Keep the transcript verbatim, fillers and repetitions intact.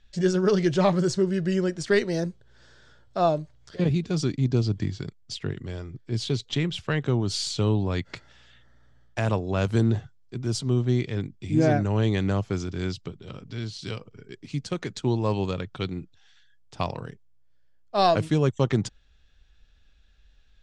He does a really good job in this movie of being like the straight man. Um, yeah, he does a he does a decent straight man. It's just James Franco was so like at eleven in this movie, and he's yeah. annoying enough as it is, but uh, there's uh, he took it to a level that I couldn't tolerate. Um, I feel like fucking.